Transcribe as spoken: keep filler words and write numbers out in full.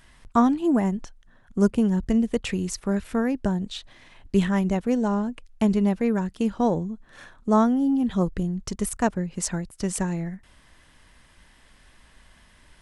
On he went, looking up into the trees for a furry bunch, behind every log and in every rocky hole, longing and hoping to discover his heart's desire.